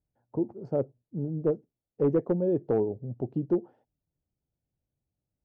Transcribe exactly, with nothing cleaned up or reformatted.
Co- O sea, mm, de- ella come de todo, un poquito.